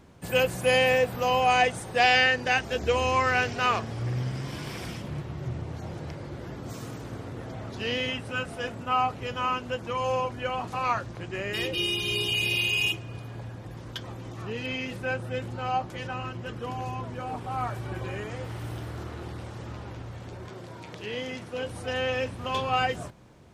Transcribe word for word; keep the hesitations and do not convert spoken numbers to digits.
Jesus says, lo, I stand at the door and knock. Jesus is knocking on the door of your heart today. Jesus is knocking on the door of your heart today. Jesus says, lo, I stand.